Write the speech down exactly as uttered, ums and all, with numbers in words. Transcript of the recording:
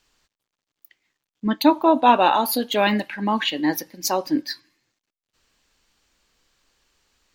Motoko Baba also joined the promotion as a consultant.